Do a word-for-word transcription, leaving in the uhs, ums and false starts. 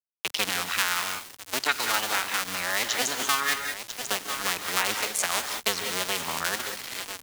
you know, how we talk a lot about how marriage isn't hard, but like life itself is really hard.